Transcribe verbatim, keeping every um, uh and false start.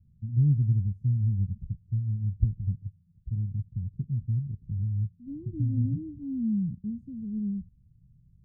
There is a bit of a theme here with the captain, and we've talked about the Polydactyl Kitten Club, which is uh, yeah, there's a lot of um, authors that really like